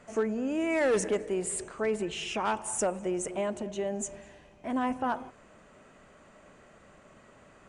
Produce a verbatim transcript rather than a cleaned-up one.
for years get these crazy shots of these antigens, and I thought,